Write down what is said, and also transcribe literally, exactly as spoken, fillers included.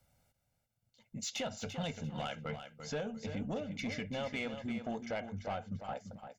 It's just a Python library, so if it worked, you should now be able to import Dragonfly from Python.